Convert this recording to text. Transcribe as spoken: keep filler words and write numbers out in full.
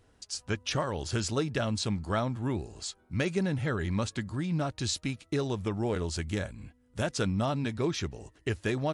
that Charles has laid down some ground rules. Meghan and Harry must agree not to speak ill of the royals again. That's a non-negotiable if they want